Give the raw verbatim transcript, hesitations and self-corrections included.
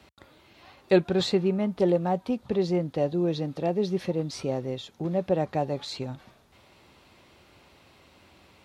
El procediment telemàtic presenta dues entrades diferenciades, una per a cada acció.